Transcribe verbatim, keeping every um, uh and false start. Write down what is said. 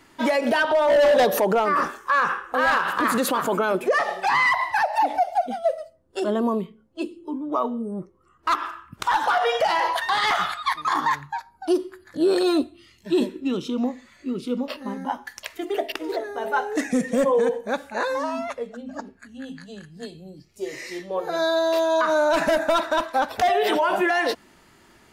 Yeah, double leg for ground. Ah, ah, ah. Put ah, this one for ground. Well, mommy. Wow. Ah, you shemo, you shemo, my back. My back. Oh, everyone feel